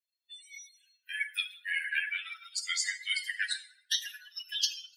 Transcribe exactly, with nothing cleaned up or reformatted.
Eh, tanto que hay una, una distancia en todo este caso. Hay que recordar que los